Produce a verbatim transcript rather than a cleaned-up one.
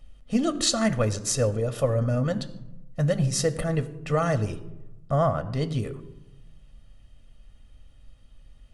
He looked sideways at Sylvia for a moment, and then he said kind of dryly, "Ah, did you?"